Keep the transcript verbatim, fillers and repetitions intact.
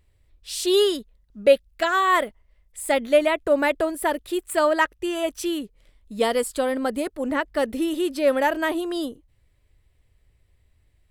शी! बेक्कार! सडलेल्या टोमॅटोंसारखी चव लागतेय याची. या रेस्टॉरंटमध्ये पुन्हा कधीही जेवणार नाही मी.